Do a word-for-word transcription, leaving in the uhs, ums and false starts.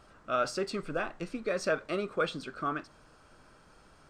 uh, stay tuned for that. If you guys have any questions or comments,